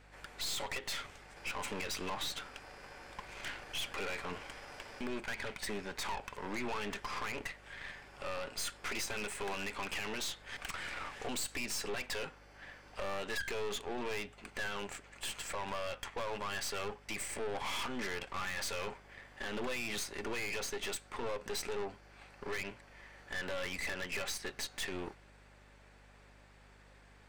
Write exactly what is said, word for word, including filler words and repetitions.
socket which often gets lost. Just put it back on. Move back up to the top, rewind crank. Uh, it's pretty standard for Nikon cameras. On speed selector, uh, this goes all the way down from uh, twelve I S O to four hundred I S O, and the way you just, the way you adjust it, just pull up this little ring, and uh, you can adjust it to